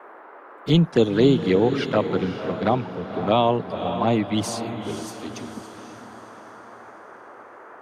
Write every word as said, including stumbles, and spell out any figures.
Interregio sta per ün program cultural amo mai vis sün quellas regiuns.